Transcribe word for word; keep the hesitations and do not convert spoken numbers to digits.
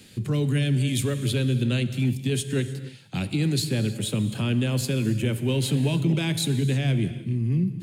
the program. He's represented the nineteenth District uh, in the Senate for some time now. Senator Jeff Wilson, welcome back, sir. Good to have you. Mm-hmm.